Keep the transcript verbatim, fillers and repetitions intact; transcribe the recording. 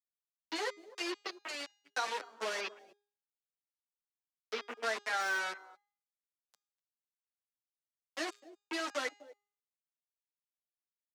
Some like, like, uh, this feels like